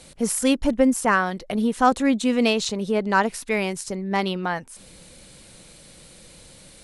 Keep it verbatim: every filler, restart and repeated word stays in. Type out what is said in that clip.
His sleep had been sound, and he felt a rejuvenation he had not experienced in many months.